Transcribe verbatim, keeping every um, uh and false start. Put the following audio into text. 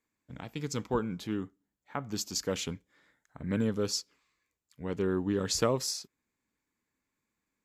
And I think it's important to have this discussion. Uh, many of us, whether we ourselves